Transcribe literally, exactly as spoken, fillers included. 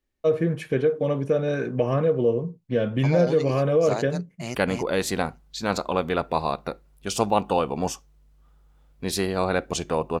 film çıkacak. Ona bir tane bahane bulalım. Yani Ama onu binlerce bahane zaten varken mikä niin kuin ei sinä, sinänsä ole vielä paha, että jos on vaan toivomus, niin siihen on helppo sitoutua.